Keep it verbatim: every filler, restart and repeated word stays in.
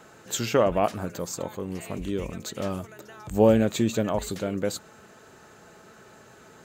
Zuschauer erwarten halt das auch irgendwie von dir und äh, wollen natürlich dann auch so dein Bestes.